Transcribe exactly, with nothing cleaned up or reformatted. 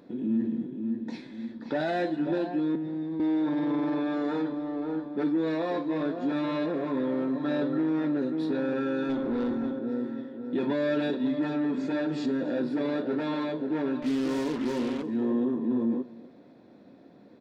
قدر بدون بگو آقا جان ممنونتم یه بار دیگر رو فرش ازاد را بردی